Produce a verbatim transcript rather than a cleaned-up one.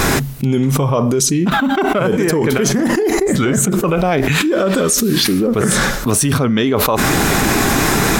Nicht mehr vorhanden sein. Wenn du tot bist. Das löst sich von allein. Ja, das ist so. Was, was ich halt mega fast